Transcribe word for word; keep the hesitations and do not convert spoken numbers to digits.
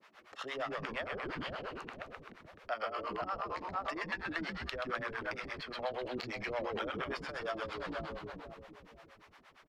Triangeln är lika med en två grader, det vill säga